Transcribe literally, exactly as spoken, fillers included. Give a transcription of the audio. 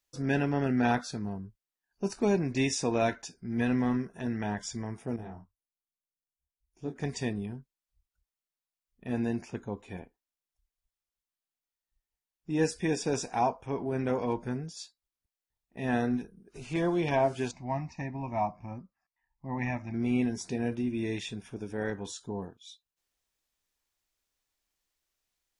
minimum and maximum. Let's go ahead and deselect minimum and maximum for now. Click Continue, and then click OK. The S P S S output window opens, and here we have just one table of output where we have the mean and standard deviation for the variable scores.